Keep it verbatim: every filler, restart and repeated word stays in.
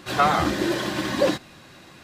car.